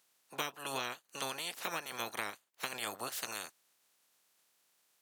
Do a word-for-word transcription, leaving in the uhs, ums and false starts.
बाबलुआ न'नि खामानि मावग्रा आंनियावबो सोङो।